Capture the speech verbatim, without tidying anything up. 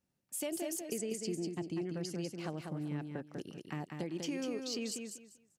Santos is a student at the University of California, Berkeley. At thirty-two, she's